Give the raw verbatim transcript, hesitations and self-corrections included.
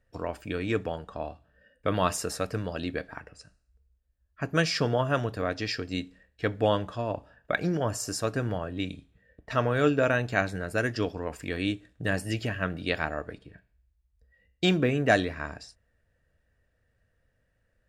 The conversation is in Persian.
جغرافیایی بانک‌ها و مؤسسات مالی بپردازم. حتما شما هم متوجه شدید که بانک‌ها و این مؤسسات مالی تمایل دارن که از نظر جغرافیایی نزدیک همدیگه قرار بگیرن. این به این دلیل هست